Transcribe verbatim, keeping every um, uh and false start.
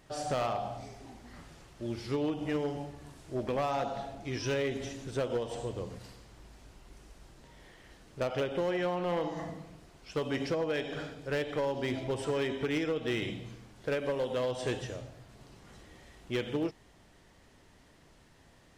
sta u žudnju, u glad i žeđ za Gospodom. Dakle, to je ono što bi čovjek, rekao bih, po svojoj prirodi trebalo da osjeća. Jer duša